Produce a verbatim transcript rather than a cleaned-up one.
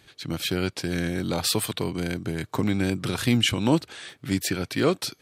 שמאפשרת לאסוף אותו בכל מיני דרכים שונות ויצירתיות.